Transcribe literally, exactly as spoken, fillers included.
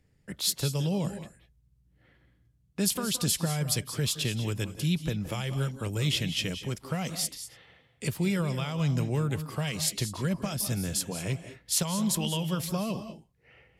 to the Lord. This verse describes a Christian with a deep and vibrant relationship with Christ. If we are allowing the word of Christ to grip us in this way, songs will overflow.